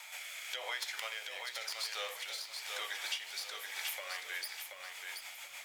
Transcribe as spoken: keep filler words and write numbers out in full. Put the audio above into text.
Don't waste your money on the expensive stuff. Just go get the cheapest, go get the fine, basic, fine, basic.